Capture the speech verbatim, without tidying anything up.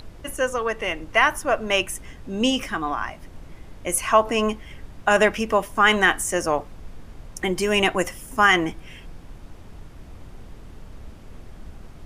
The sizzle within. That's what makes me come alive, is helping other people find that sizzle and doing it with fun